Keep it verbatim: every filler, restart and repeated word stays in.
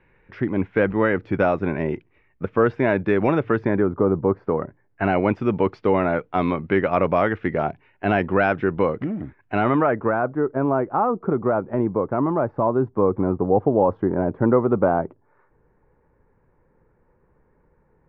treatment in February of two thousand eight. The first thing I did, one of the first things I did was go to the bookstore. And I went to the bookstore, and I, I'm a big autobiography guy, and I grabbed your book. Mm. And I remember I grabbed your, and like, I could have grabbed any book. I remember I saw this book, and it was The Wolf of Wall Street, and I turned over the back.